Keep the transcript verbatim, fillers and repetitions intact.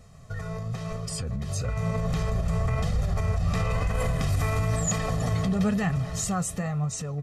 Sedmica. Dobar dan, sastajemo se u